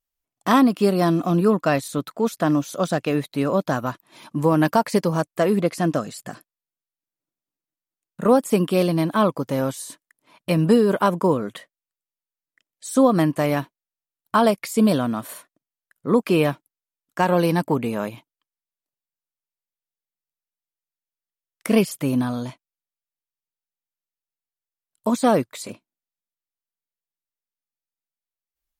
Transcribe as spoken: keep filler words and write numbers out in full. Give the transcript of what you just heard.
Äänikirjan on julkaissut kustannusosakeyhtiö Otava vuonna kaksituhattayhdeksäntoista. Ruotsinkielinen alkuteos En bur av guld. Suomentaja Aleksi Milonov. Lukija Karoliina Kudioi. Kristiinalle. Osa yksi.